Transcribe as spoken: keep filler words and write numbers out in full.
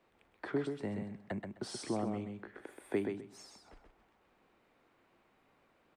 Christian and Islamic faiths.